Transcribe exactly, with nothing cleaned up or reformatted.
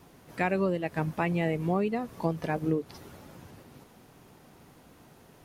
Cargo de la campaña de Moira contra Blood.